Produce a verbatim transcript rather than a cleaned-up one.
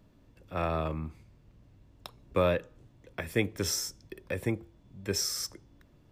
Um, but I think this, I think this